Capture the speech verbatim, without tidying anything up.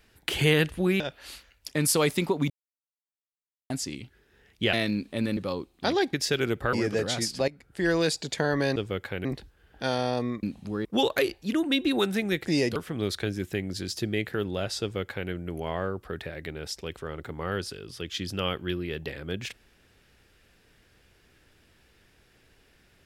Can't we? And so I think what we fancy. Yeah. And and then about like, I like to set it apart yeah, with the rest. Like fearless, determined. Of a kind of um well I you know maybe one thing that could yeah. start from those kinds of things is to make her less of a kind of noir protagonist like Veronica Mars is. Like she's not really a damaged